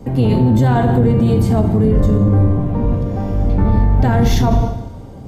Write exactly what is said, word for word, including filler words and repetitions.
কে উজাড় করে দিয়েছে অপরের জন্য। তার সব